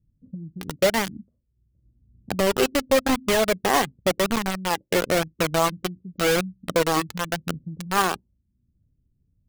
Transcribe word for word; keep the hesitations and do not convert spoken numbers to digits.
Yeah. Maybe people don't feel the best, but doesn't mean that it was the wrong thing to do or the wrong conversation to have.